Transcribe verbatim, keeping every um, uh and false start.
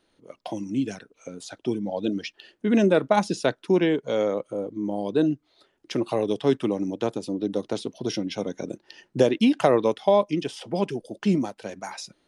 قانونی در سکتور معادن میشه. ببینید در بحث سکتور معادن چون قراردادهای طولانی مدت از مدت دکتر صاحب خودشون اشاره کردن، در این قراردادها اینجا ثبات حقوقی مطرح بحثه.